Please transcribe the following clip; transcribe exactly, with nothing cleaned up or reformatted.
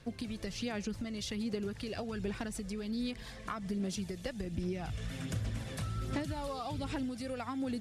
عقب تشييع جثمان الشهيد الوكيل الأول بالحرس الديواني عبد المجيد الدبابي. هذا وأوضح المدير العام